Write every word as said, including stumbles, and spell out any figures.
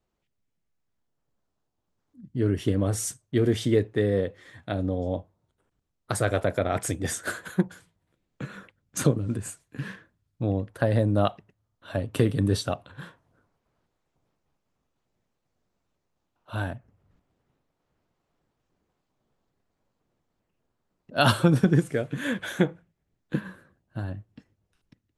夜冷えます。夜冷えて、あの、朝方から暑いんです。そうなんです。もう大変な、はい、経験でした。はい。あ、本当ですか？はい。